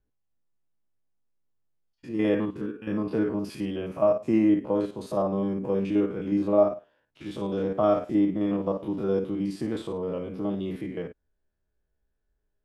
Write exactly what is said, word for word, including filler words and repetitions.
Sì, e non te e non te le consiglio. Infatti poi spostandomi un po' in giro per l'isola, ci sono delle parti meno battute dai turisti che sono veramente magnifiche.